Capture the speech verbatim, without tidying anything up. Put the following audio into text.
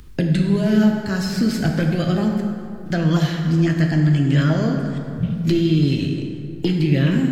Dua kasus atau dua orang telah dinyatakan meninggal di India.